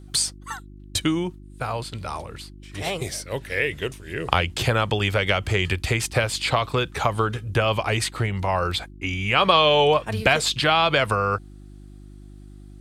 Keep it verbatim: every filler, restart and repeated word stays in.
two thousand dollars. Jeez, okay, good for you. I cannot believe I got paid to taste test chocolate-covered Dove ice cream bars. Yummo! Best get- job ever.